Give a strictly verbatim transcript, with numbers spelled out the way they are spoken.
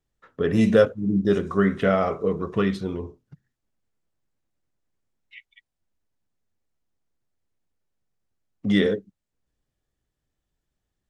But he definitely did a great job of replacing him. Yeah,